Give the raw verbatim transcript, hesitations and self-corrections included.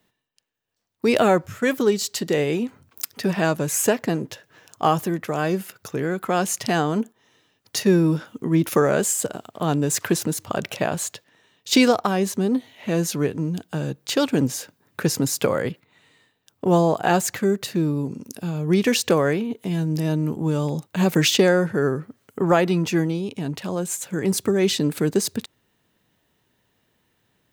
We are privileged today to have a second author drive clear across town to read for us on this Christmas podcast. Sheila Eisman has written a children's Christmas story. We'll ask her to uh, read her story, and then we'll have her share her writing journey and tell us her inspiration for this particular